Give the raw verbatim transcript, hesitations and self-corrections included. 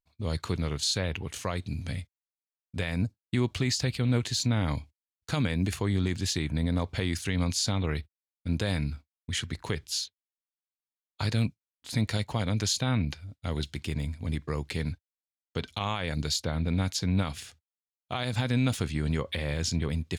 though I could not have said what frightened me. Then you will please take your notice now. Come in before you leave this evening, and I'll pay you three months' salary, and then we shall be quits." "I don't think I quite understand," I was beginning when he broke in. "But I understand, and that's enough. I have had enough of you and your airs and your indifference.